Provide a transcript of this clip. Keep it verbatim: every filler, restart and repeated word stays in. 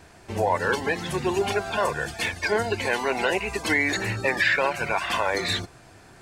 Water mixed with aluminum powder. Turn the camera ninety degrees and shot at a high speed.